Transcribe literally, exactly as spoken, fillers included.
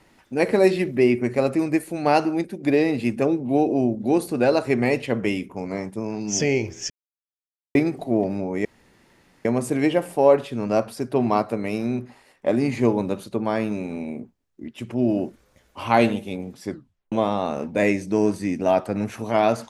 Não é que ela é de bacon, é que ela tem um defumado muito grande, então o, go- o gosto dela remete a bacon, né? Então não Sim, sim. tem como. E é uma cerveja forte, não dá pra você tomar também. Ela enjoa, não dá pra você tomar em. Tipo Heineken, você toma dez, doze lata num churrasco.